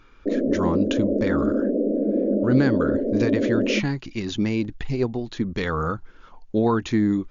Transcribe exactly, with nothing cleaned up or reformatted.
drawn to bearer. Remember that if your check is made payable to bearer or to